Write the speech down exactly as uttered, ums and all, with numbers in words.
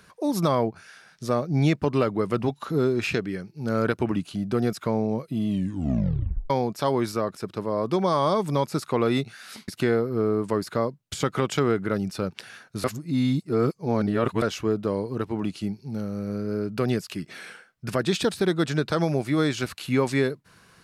uznał za niepodległe według siebie republiki Doniecką i całość zaakceptowała Duma, a w nocy z kolei wszystkie wojska przekroczyły granice i weszły do Republiki Donieckiej. dwadzieścia cztery godziny temu mówiłeś, że w Kijowie